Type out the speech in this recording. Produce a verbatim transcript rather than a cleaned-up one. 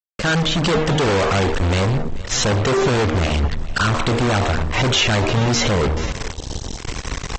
"Can't you get the door open then?" said the third man, after the other had shaken his head.